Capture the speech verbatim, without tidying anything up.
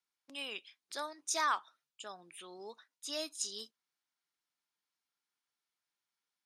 女、宗教、种族、阶级